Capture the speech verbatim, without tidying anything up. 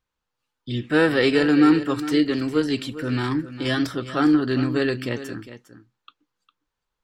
Ils peuvent également porter de nouveaux équipements et entreprendre de nouvelles quêtes.